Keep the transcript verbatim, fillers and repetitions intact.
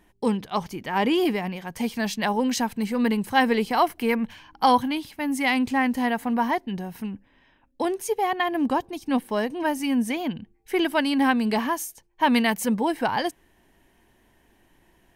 Und auch die Dari werden ihre technischen Errungenschaften nicht unbedingt freiwillig aufgeben, auch nicht, wenn sie einen kleinen Teil davon behalten dürfen. Und sie werden einem Gott nicht nur folgen, weil sie ihn sehen. Viele von ihnen haben ihn gehasst, haben ihn als Symbol für alles